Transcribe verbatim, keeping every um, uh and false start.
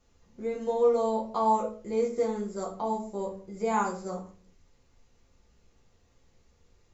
remove all lessons of theirs.